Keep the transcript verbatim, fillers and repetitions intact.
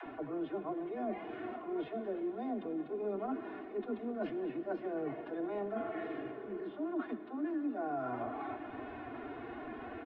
La producción familiar, producción de alimentos y todo lo demás, esto tiene una significancia tremenda. Son los gestores de la